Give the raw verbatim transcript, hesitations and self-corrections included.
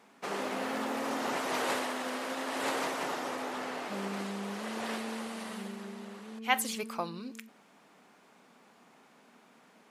Herzlich willkommen